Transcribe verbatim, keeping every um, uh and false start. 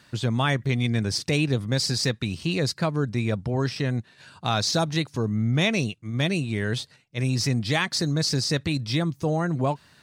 In my opinion, in the state of Mississippi. He has covered the abortion uh, subject for many, many years, and he's in Jackson, Mississippi. Jim Thorne, welcome.